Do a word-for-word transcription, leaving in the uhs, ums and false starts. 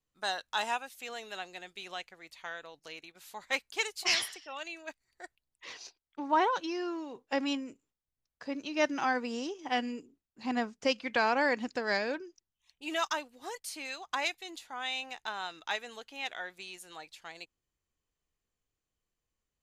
But I have a feeling that I'm going to be like a retired old lady before I get a chance to go anywhere. Why don't you, I mean, couldn't you get an R V and kind of take your daughter and hit the road? You know, I want to. I have been trying, um, I've been looking at R Vs and like trying to